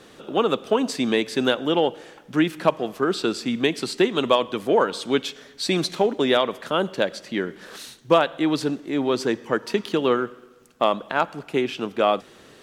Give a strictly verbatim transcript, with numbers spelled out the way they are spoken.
One of the points he makes in that little brief couple of verses, he makes a statement about divorce, which seems totally out of context here. But it was an, it was a particular um, application of God.